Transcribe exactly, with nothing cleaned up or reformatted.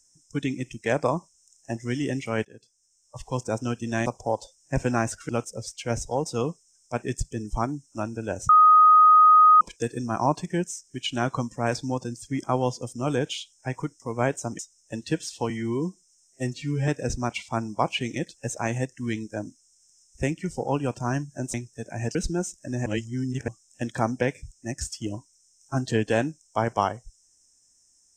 putting it together and really enjoyed it. Of course, there's no denying support. Have a nice lots of stress also, but it's been fun nonetheless. That in my articles, which now comprise more than three hours of knowledge, I could provide some and tips for you, and you had as much fun watching it as I had doing them. Thank you for all your time and saying that I had Christmas and I have a new year and come back next year. Until then, bye bye.